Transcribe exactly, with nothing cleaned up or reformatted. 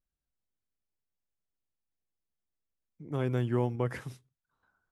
Aynen yoğun bakım.